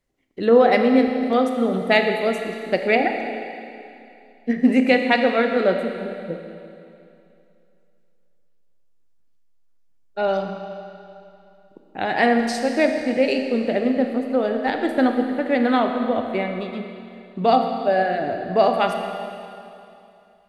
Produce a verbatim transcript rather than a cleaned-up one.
اللي هو امين الفصل ومساعد الفصل، فاكراها؟ دي كانت حاجه برضه لطيفه جدا. اه. آه، انا مش فاكره في ابتدائي كنت امينه الفصل ولا لا، بس انا كنت فاكره ان انا على طول بقف، يعني ايه، بقف آه، بقف على